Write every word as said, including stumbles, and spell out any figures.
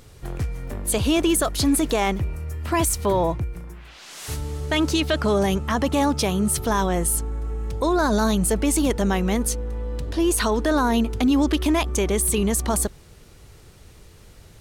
To hear these options again, press four. Thank you for calling Abigail Janes Flowers. All our lines are busy at the moment. Please hold the line and you will be connected as soon as possible.